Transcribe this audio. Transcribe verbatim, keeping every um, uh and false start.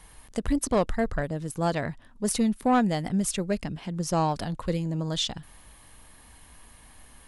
The principal purport of his letter was to inform them that Mister Wickham had resolved on quitting the militia.